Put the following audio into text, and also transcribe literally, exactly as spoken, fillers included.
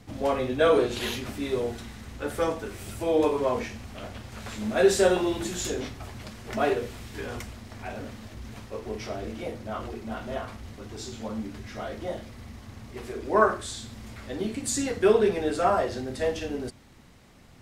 wanting to know is that you feel, I felt it, full of emotion. Right. So you might have said it a little too soon. You might have. Yeah. I don't know. But we'll try it again. Not, not now. But this is one you could try again. If it works, and you can see it building in his eyes and the tension in the